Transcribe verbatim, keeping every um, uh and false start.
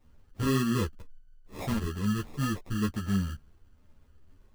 Hurry up! Hide and refuse to look again.